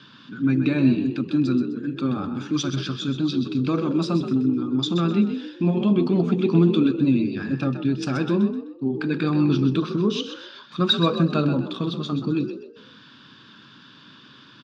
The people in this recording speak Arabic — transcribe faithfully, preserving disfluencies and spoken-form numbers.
مجاني، انت بتنزل انت بفلوسك الشخصيه بتنزل تتدرب مثلا في المصانع دي. الموضوع بيكون مفيد لكم انتوا الاثنين، يعني انت بتساعدهم وكده كده هم مش بيدوك فلوس. وفي نفس الوقت انت لما بتخلص مثلا كل